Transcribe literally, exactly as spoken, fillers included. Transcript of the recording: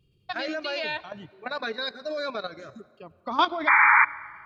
बड़ा भाईचारा खत्म हो गया हमारा क्या? कहाँ कोई